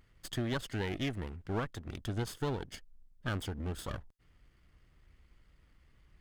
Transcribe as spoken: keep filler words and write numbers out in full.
to yesterday evening directed me to this village, answered Musa.